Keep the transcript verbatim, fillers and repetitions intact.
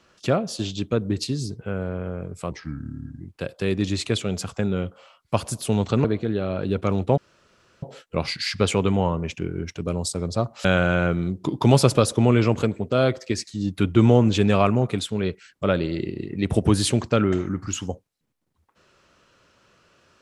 Jessica, si je dis pas de bêtises. Euh, Enfin, tu as aidé Jessica sur une certaine partie de son entraînement avec elle il y a, il y a pas longtemps. Alors, je ne suis pas sûr de moi, hein, mais je te, je te balance ça comme ça. Euh, c- comment ça se passe? Comment les gens prennent contact? Qu'est-ce qu'ils te demandent généralement? Quelles sont les, voilà, les, les propositions que tu as le, le plus souvent?